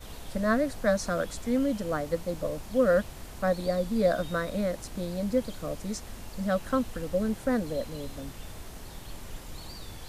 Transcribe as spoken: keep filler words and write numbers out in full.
cannot express how extremely delighted they both were by the idea of my aunt's being in difficulties, and how comfortable and friendly it made them.